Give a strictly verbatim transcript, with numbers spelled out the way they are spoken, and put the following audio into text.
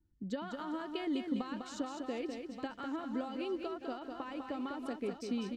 जँ अहाँ के लिखबाक शौक अछि तऽ अहाँ ब्लॉगिंग क क पाई कमा सकैत छी।